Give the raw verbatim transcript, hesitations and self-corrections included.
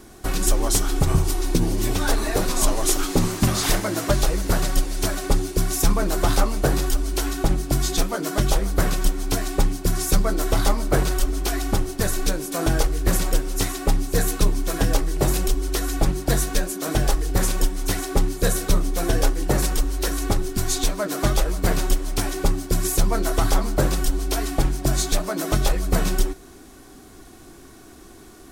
Sawasa. Sawasa. Samba na ba chaipa. Samba na ba hamba. Samba na ba chaipa. Samba na ba hamba. Distance to na distance. Disco to na distance. Distance to na distance. Disco to na distance. Samba na ba chaipa. Samba na ba hamba. Samba na ba chaipa.